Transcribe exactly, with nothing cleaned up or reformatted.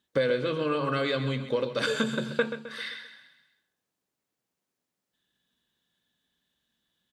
Pero eso es una, una vida muy corta.